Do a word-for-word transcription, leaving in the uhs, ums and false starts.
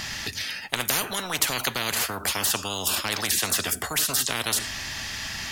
And in that one, we talk about for possible highly sensitive person status,